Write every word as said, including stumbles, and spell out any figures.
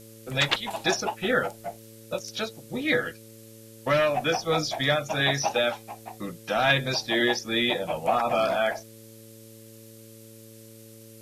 and they keep disappearing. That's just weird. Well, this was fiancée Steph, who died mysteriously in a lava accident.